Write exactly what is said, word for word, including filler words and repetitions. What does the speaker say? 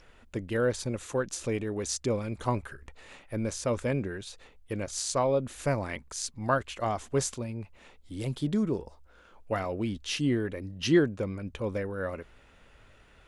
The garrison of Fort Slater was still unconquered, and the South Enders, in a solid phalanx, marched off whistling Yankee Doodle, while we cheered and jeered them until they were out of